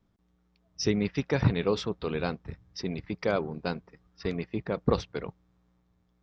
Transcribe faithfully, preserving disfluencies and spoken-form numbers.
Significa generoso, tolerante; significa abundante; significa próspero.